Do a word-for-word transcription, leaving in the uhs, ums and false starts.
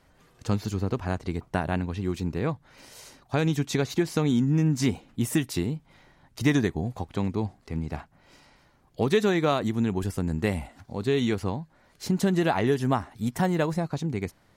전수조사도 받아들이겠다라는 것이 요지인데요. 과연 이 조치가 실효성이 있는지 있을지 기대도 되고 걱정도 됩니다. 어제 저희가 이분을 모셨었는데 어제에 이어서 신천지를 알려주마 이 탄이라고 생각하시면 되겠습니다.